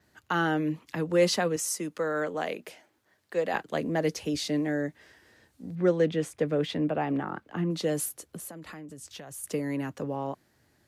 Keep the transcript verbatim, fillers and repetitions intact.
Um, I wish I was super like good at like meditation or religious devotion, but I'm not. I'm just, sometimes it's just staring at the wall.